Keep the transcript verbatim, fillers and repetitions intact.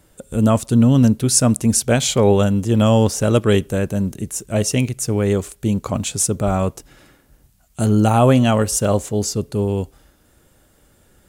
an afternoon and do something special and, you know, celebrate that. And it's, I think it's a way of being conscious about allowing ourselves also to